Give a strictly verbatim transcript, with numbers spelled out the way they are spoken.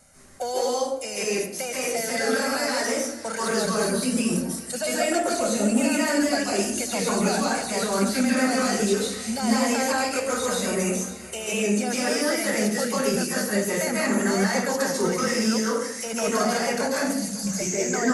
o eh, células renales o reservorios positivos. Entonces hay una proporción muy grande del país que son que son simplemente baldíos. Nadie sabe qué proporción es. Eh, y ha habido diferentes políticas frente a este tema. En una época estuvo prohibido, en otra época